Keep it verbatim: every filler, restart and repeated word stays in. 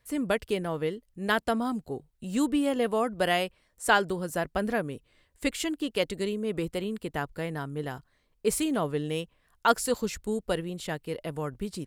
سمبٹ کے ناول ناتمام کو you be L award برائے سال دو ہزار پندرہ میں فکشن کی کیٹگری میں بہترین کتاب کا انعام ملا اسی ناول نے عکس خوشبو پروین شاکر ایوارڈ بھی جیتا۔